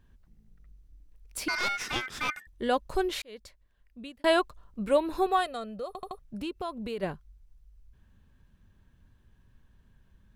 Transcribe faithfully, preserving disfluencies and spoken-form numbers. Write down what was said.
লক্ষণ শেঠ, বিধায়ক ব্রহ্মময় নন্দ, দীপক বেরা।